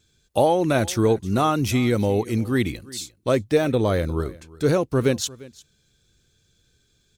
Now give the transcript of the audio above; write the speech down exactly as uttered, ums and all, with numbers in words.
All natural, non-G M O ingredients, like dandelion root, to help prevent